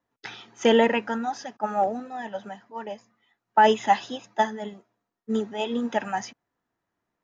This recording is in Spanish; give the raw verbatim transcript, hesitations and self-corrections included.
Se le reconoce como uno de los mejores paisajistas del nivel internacional.